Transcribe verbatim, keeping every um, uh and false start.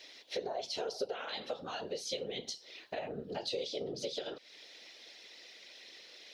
Vielleicht hörst du da einfach mal ein bisschen mit, ähm, natürlich in einem sicheren